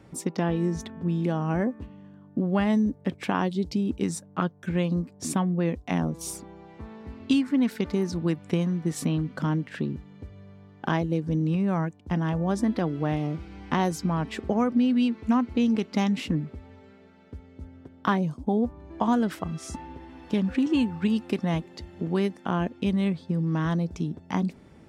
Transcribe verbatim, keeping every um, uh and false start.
sensitized we are when a tragedy is occurring somewhere else, even if it is within the same country. I live in New York and I wasn't aware as much, or maybe not paying attention. I hope all of us can really reconnect with our inner humanity and